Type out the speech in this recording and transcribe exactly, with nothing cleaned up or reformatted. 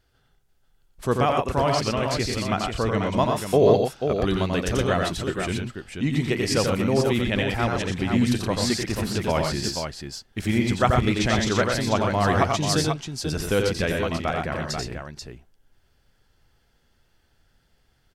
For about the price of an I T S C Match program a month or a Blue Monday Telegram subscription, you can get yourself a NordVPN account which can be used across six different devices. If you need to rapidly change direction like Amari Hutchinson, there's a thirty-day money-back guarantee.